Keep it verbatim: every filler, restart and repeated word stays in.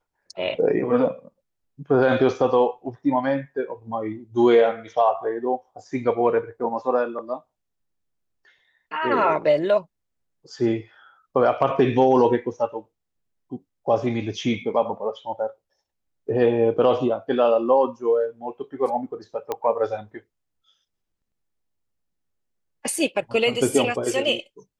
E Eh, io per per esempio, sono stato ultimamente, ormai due anni fa, credo, a Singapore perché ho una sorella là. ah, E bello. sì, vabbè, a parte il volo che è costato quasi millecinquecento, vabbè, poi lasciamo perdere. Eh, però sì, anche là l'alloggio è molto più economico rispetto a qua, per esempio, Eh sì, perché le nonostante sia un paese destinazioni, ricco.